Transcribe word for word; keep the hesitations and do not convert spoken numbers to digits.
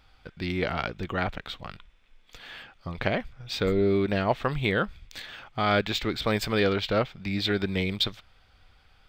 the uh, the graphics one. Okay, so now from here, uh, just to explain some of the other stuff, these are the names of